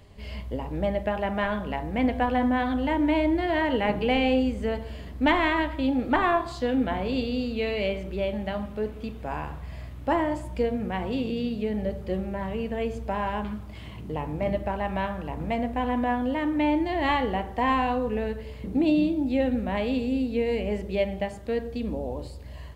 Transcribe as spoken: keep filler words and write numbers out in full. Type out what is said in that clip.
L'amène par la main, l'amène par la main, l'amène à la glaise. Marie marche, Maïe, est-ce bien d'un petit pas? Parce que Maïe ne te marie-dresse pas. L'amène par la main, l'amène par la main, l'amène à la table. Migne Maïe, est-ce bien das petit mos?